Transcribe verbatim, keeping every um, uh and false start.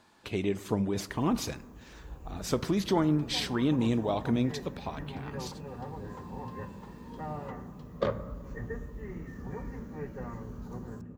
located from Wisconsin. Uh, so please join Shri and me in welcoming to the podcast.